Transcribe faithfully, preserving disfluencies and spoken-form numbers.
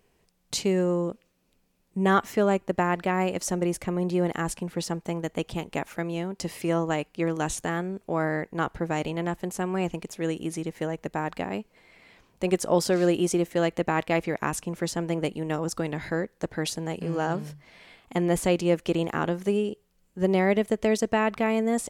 to not feel like the bad guy if somebody's coming to you and asking for something that they can't get from you, to feel like you're less than or not providing enough in some way. I think it's really easy to feel like the bad guy. I think it's also really easy to feel like the bad guy if you're asking for something that you know is going to hurt the person that you mm. love. And this idea of getting out of the the narrative that there's a bad guy in this